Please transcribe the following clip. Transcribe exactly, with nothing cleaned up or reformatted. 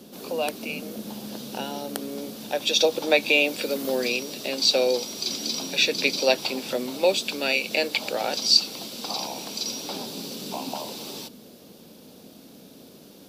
collecting. Um, I've just opened my game for the morning, and so I should be collecting from most of my Entbrats.